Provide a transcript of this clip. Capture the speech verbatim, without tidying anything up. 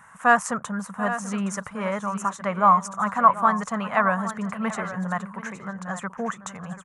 First symptoms of her disease appeared on Saturday last. I cannot find that any error has been committed in the medical treatment as reported to me.